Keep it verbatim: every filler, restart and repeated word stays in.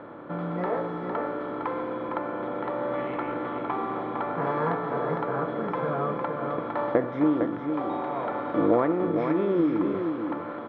A G. One G.